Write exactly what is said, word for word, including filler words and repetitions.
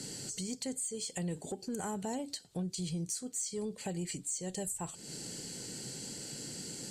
bietet sich eine Gruppenarbeit und die Hinzuziehung qualifizierter Fach